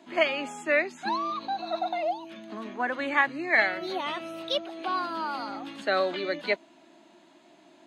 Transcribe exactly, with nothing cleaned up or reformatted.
Pacers. Well, what do we have here? We have skip ball. So we were gift.